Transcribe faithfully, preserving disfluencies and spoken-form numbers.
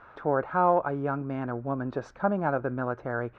toward how a young man or woman just coming out of the military